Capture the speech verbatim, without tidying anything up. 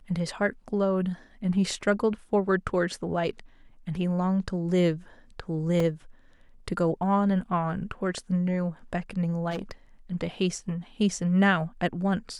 and his heart glowed, and he struggled forward towards the light, and he longed to live, to live, to go on and on towards the new beckoning light, and to hasten, hasten now, at once,